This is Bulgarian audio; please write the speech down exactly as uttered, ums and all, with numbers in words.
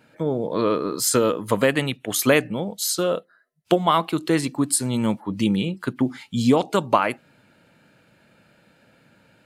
са въведени последно, са по-малки от тези, които са ни необходими, като йота байт